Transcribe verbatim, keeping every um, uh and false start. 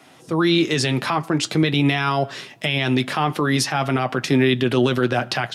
three is in conference committee now, and the conferees have an opportunity to deliver that tax